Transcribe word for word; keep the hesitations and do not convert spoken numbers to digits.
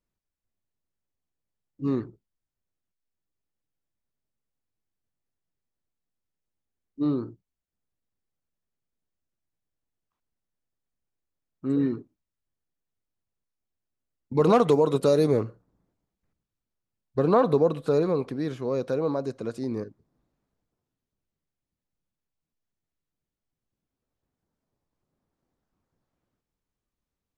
امم. امم. امم. برناردو برضو تقريبا. برناردو برضو تقريبا كبير شويه، تقريبا معدي ال ثلاثين يعني.